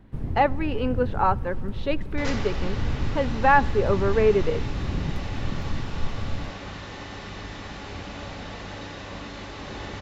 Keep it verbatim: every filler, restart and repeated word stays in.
Every English author, from Shakespeare to Dickens, has vastly overrated it.